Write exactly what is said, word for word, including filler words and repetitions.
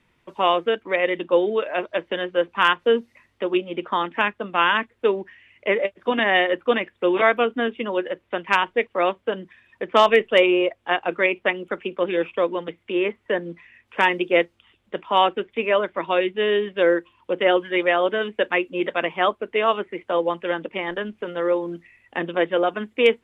deposit ready to go as, as soon as this passes, that we need to contact them back. So it, it's going to it's going to explode our business. You know, it, it's fantastic for us, and it's obviously a, a great thing for people who are struggling with space and trying to get deposits together for houses or with elderly relatives that might need a bit of help, but they obviously still want their independence and their own individual living space.